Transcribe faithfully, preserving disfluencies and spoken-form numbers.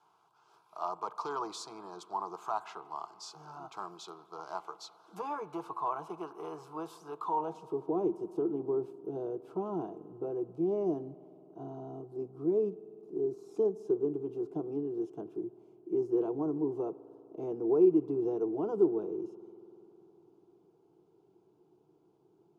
Uh, but clearly seen as one of the fracture lines yeah. in terms of uh, efforts. Very difficult. I think it is with the coalitions with whites. It's certainly worth uh, trying. But again, uh, the great uh, sense of individuals coming into this country is that I want to move up. And the way to do that, or one of the ways,